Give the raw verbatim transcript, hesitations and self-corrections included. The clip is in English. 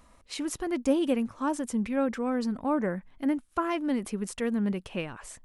She would spend a day getting closets and bureau drawers in order, and in five minutes he would stir them into chaos.